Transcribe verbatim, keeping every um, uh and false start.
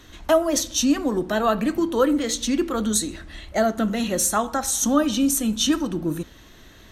É um estímulo para o agricultor investir e produzir. Ela também ressalta ações de incentivo do governo.